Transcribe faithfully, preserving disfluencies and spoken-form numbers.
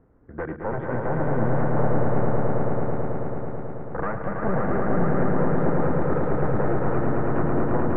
dari poros rakyat